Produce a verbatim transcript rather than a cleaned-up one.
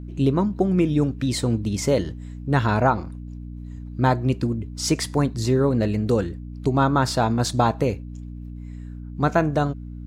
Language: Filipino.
limampu milyong pisong diesel na harang. Magnitude six point zero na lindol, tumama sa Masbate. Matandang